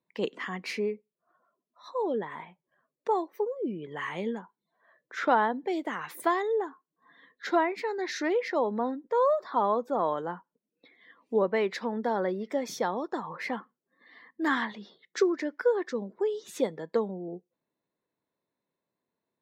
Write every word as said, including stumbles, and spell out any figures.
给它吃。后来暴风雨来了，船被打翻了，船上的水手们都逃走了。我被冲到了一个小岛上，那里住着各种危险的动物。